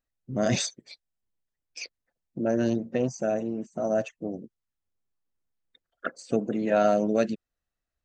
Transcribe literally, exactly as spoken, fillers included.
Mas, mas a gente pensar em falar, tipo, sobre a lua de